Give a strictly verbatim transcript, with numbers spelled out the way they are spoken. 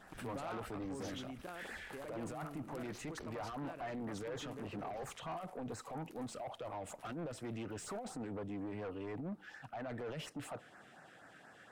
für uns alle, für die Gesellschaft. Dann sagt die Politik, wir haben einen gesellschaftlichen Auftrag und es kommt uns auch darauf an, dass wir die Ressourcen, über die wir hier reden, einer gerechten Verteilung